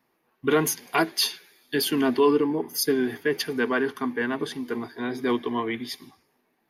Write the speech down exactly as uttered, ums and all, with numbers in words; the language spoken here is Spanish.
Brands Hatch es un autódromo sede de fechas de varios campeonatos internacionales de automovilismo.